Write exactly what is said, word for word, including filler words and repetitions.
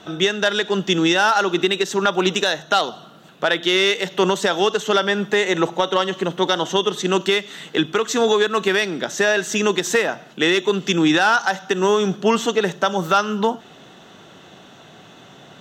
También darle continuidad a lo que tiene que ser una política de Estado, para que esto no se agote solamente en los cuatro años que nos toca a nosotros, sino que el próximo gobierno que venga, sea del signo que sea, le dé continuidad a este nuevo impulso que le estamos dando